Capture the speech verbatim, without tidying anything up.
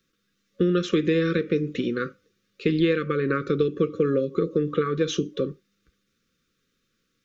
Una sua idea repentina, che gli era balenata dopo il colloquio con Claudia Sutton.